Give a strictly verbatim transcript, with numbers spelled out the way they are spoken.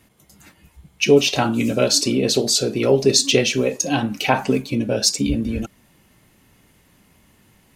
Georgetown University is also the oldest Jesuit and Catholic university in the United States.